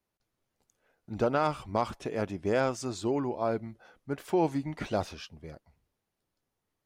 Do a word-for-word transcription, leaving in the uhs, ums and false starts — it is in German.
Danach machte er diverse Soloalben mit vorwiegend klassischen Werken.